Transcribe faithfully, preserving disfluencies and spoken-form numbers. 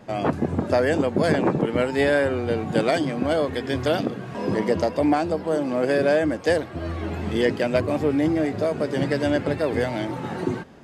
Ah, está viendo pues en el primer día del, del, del año nuevo que está entrando. El que está tomando pues no se debe meter y el que anda con sus niños y todo pues tiene que tener precaución, ¿eh?